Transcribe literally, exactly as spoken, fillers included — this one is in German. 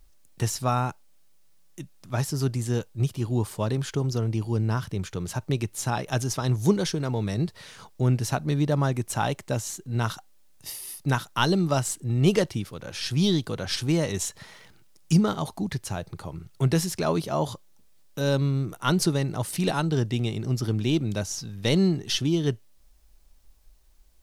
das war, weißt du, so diese, nicht die Ruhe vor dem Sturm, sondern die Ruhe nach dem Sturm. Es hat mir gezeigt, also es war ein wunderschöner Moment und es hat mir wieder mal gezeigt, dass nach, nach allem, was negativ oder schwierig oder schwer ist, immer auch gute Zeiten kommen. Und das ist, glaube ich, auch ähm, anzuwenden auf viele andere Dinge in unserem Leben, dass wenn schwere